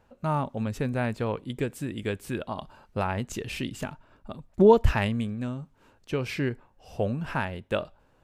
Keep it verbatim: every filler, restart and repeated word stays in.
那我们现在就一个字一个字啊来解释一下。呃，郭台铭呢，就是鸿海的